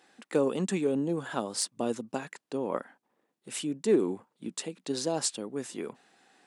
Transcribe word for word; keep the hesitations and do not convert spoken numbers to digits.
Go into your new house by the back door. If you do, you take disaster with you.